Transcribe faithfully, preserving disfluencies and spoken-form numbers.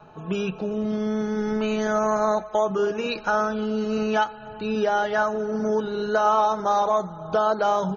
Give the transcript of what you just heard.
بكم من قبل أن يأتي يوم لا مرد له